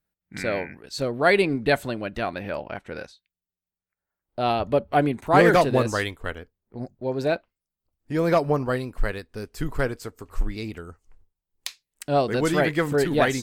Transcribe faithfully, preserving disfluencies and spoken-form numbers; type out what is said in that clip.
So mm. so writing definitely went down the hill after this. Uh, but I mean, prior to this, he only got one writing credit. What was that? He only got one writing credit. The two credits are for creator. Oh, like, that's right. They wouldn't even give him for, two yes. writing